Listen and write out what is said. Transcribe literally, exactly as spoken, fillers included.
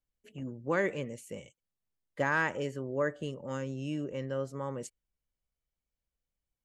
you were innocent. God is working on you in those moments.